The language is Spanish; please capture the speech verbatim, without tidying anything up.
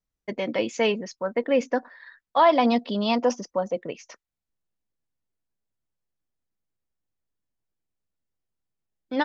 setenta y seis después de Cristo o el año quinientos después de Cristo.